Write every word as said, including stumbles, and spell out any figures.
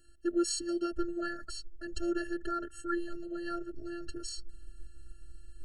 It was sealed up in wax, and Toda had got it free on the way out of Atlantis.